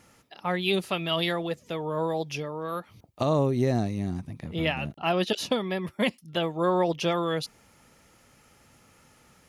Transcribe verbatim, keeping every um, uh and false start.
Are you familiar with the rural juror? Oh, yeah, yeah, I think I've heard Yeah, that. I was just remembering the rural jurors.